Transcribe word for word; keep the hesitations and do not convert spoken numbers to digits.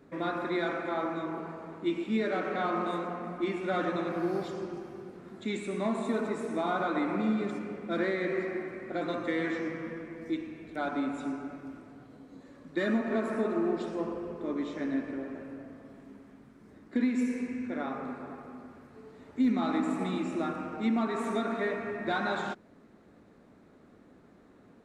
matrijarhalnom i hijerarhalnom izrađenom društvu, čiji su nosioci stvarali mir, red, ravnotežu i tradiciju. Demokratsko društvo to više ne treba. Krist hrabro. Ima li smisla, ima li svrhe danas